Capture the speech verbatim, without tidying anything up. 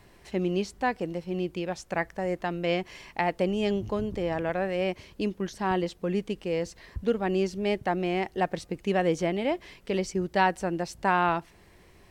feminista, que en definitiva es tracta de també eh, tenir en compte a l'hora d'impulsar les polítiques d'urbanisme també la perspectiva de gènere, que les ciutats han d'estar